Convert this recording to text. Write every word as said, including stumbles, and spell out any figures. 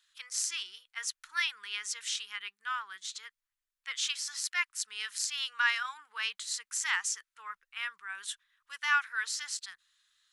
can see, as plainly as if she had acknowledged it, that she suspects me of seeing my own way to success at Thorpe Ambrose without her assistance.